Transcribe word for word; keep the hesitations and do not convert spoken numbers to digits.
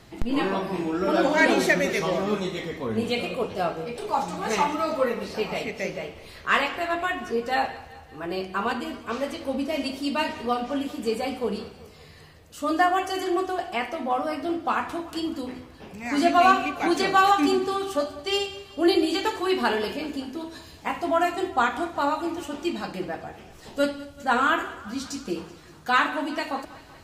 নিজেকে করতে হবে, একটু কষ্ট করে সংগ্রহ করে সেটাই সেটাই আর একটা ব্যাপার যেটা মানে আমাদের আমরা যে কবিতা লিখি বা গল্প লিখি যে যাই করি, সন্ধ্যা ভট্টাচার্যের মতো এত বড় একজন পাঠক কিন্তু খুঁজে পাওয়া খুঁজে পাওয়া কিন্তু সত্যি, উনি নিজে তো খুবই ভালো লেখেন, কিন্তু এত বড় একজন পাঠক পাওয়া কিন্তু সত্যি ভাগ্যের ব্যাপার। তো তার দৃষ্টিতে কার কবিতা কত